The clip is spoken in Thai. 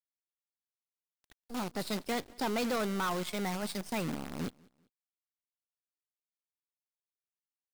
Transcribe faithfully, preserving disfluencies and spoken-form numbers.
อ๋อแต่ฉันก็จะไม่โดนเมาใช่ไหมว่าฉันใส่น้อย